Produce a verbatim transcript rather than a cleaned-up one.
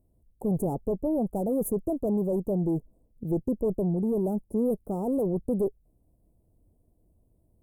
கொஞ்சம் அப்பப்போ உன் கடையை சுத்தம் பண்ணி வை தம்பி. வெட்டி போட்ட முடியெல்லாம் கீழே காலில் ஒட்டுது.